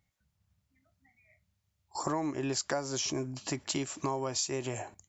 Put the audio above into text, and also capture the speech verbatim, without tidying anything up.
хрум или сказочный детектив новая серия